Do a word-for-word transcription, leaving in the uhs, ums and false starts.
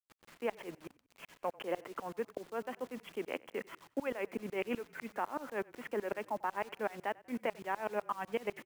poussé à très bien. Donc, elle a été conduite au poste de la Sûreté du Québec, où elle a été libérée le plus tard, puisqu'elle devrait comparaître là, à une date ultérieure là, en lien avec